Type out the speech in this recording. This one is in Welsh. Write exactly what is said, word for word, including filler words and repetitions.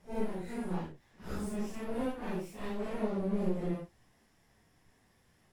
Dyna'r cyfan, achos mae llawer o waith lawer o wneud yna.